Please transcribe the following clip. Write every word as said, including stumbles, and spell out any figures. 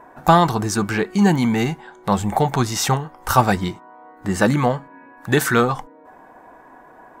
peindre des objets inanimés dans une composition travaillée, des aliments, des fleurs,